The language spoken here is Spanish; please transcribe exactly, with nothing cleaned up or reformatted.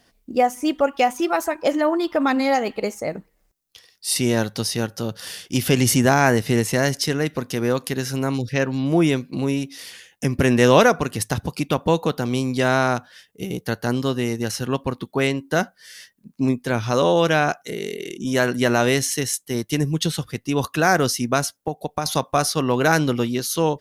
Y así, porque así vas a, es la única manera de crecer. Cierto, cierto. Y felicidades, felicidades, Shirley, porque veo que eres una mujer muy, em- muy emprendedora, porque estás poquito a poco también ya eh, tratando de, de hacerlo por tu cuenta, muy trabajadora eh, y, a, y a la vez este, tienes muchos objetivos claros y vas poco paso a paso lográndolo y eso